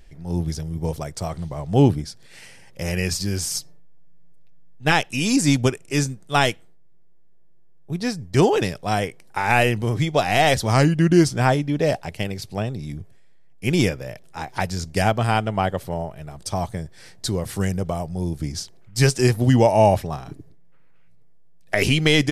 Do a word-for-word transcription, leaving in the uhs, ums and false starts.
movies, and we both like talking about movies, and it's just not easy, but it's like we just doing it. Like I, when people ask, well, how you do this and how you do that, I can't explain to you any of that. I, I just got behind the microphone and I'm talking to a friend about movies, just if we were offline. And he may